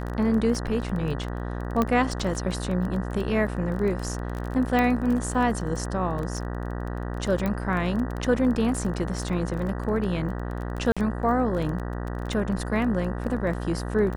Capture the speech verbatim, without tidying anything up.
and induce patronage, while gas jets are streaming into the air from the roofs and flaring from the sides of the stalls. Children crying, children dancing to the strains of an accordion, children quarreling, children scrambling for the refuse fruit.